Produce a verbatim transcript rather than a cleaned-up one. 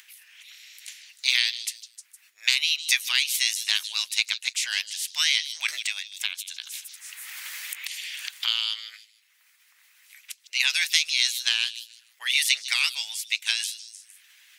And many devices that will take a picture and display it wouldn't do it fast enough. Um, the other thing is that we're using goggles because